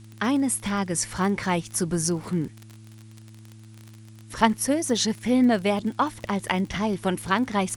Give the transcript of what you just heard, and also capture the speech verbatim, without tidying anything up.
eines Tages Frankreich zu besuchen. Französische Filme werden oft als ein Teil von Frankreichs